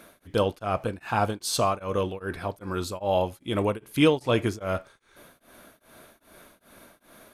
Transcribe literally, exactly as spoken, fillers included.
built up and haven't sought out a lawyer to help them resolve. You know, what it feels like is a